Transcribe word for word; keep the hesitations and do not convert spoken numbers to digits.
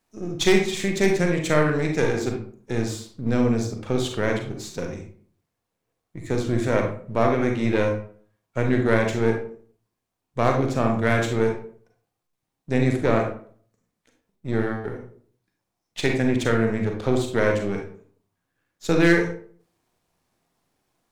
Sri Chaitanya Charitamrita is a, is known as the postgraduate study because we've had Bhagavad Gita undergraduate, Bhagavatam graduate, then you've got your Chaitanya Charitamrita postgraduate. So there,